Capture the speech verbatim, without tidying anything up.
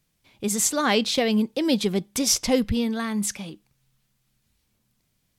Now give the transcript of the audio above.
is a slide showing an image of a dystopian landscape.